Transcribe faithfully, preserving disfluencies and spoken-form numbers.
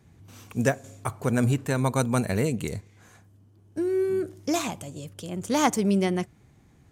De akkor nem hittél magadban eléggé? Mm, lehet egyébként. Lehet, hogy mindennek